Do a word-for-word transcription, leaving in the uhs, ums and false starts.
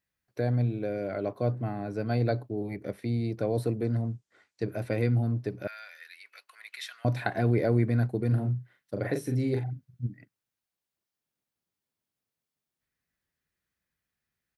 تعمل آه، علاقات مع زمايلك ويبقى في تواصل بينهم، تبقى فاهمهم، تبقى يبقى الcommunication واضحة أوي، أوي بينك وبينهم، فباحس دي